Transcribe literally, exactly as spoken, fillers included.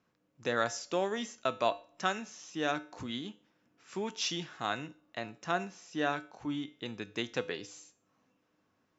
there are stories about Tan Siah Kwee, Foo Chee Han and Tan Siah Kwee in the database.